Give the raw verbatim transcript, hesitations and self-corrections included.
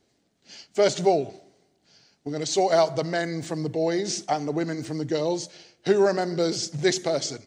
First of all, we're going to sort out the men from the boys and the women from the girls. Who remembers this person?